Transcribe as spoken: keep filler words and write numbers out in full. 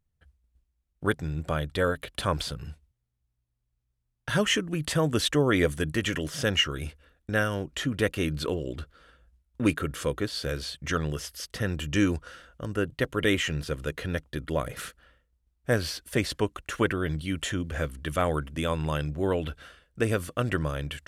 Written by Derek Thompson. How should we tell the story of the digital century, now two decades old? We could focus, as journalists tend to do, on the depredations of the connected life. As Facebook, Twitter, and YouTube have devoured the online world, they have undermined